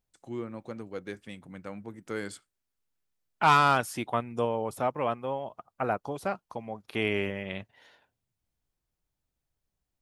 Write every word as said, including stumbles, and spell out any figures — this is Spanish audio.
escudo, ¿no? Cuando jugas Deathwing, comentaba un poquito de eso. Ah, sí, cuando estaba probando a la cosa, como que